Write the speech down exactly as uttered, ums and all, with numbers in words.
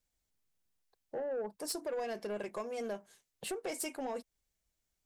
Uh, está súper bueno, te lo recomiendo. Yo empecé como